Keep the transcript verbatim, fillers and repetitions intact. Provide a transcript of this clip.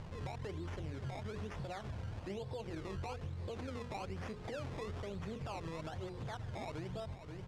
da Polícia Militar registrar o ocorrido. Então, os militares de Conceição de Itabuna em Capariba